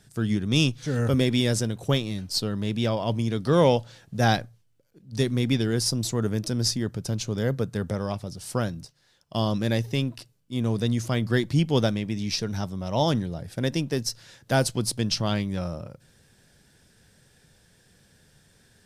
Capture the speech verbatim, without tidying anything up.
for you to meet, sure. but maybe as an acquaintance, or maybe I'll, I'll meet a girl that they, maybe there is some sort of intimacy or potential there, but they're better off as a friend. Um, and I think, you know, then you find great people that maybe you shouldn't have them at all in your life. And I think that's, that's what's been trying, uh,